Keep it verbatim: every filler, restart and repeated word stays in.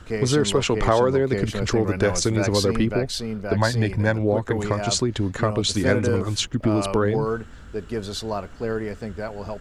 Was there a special power there that could control the destinies of other people, that might make men walk unconsciously to accomplish the ends of an unscrupulous brain? That gives us a lot of clarity. I think that will help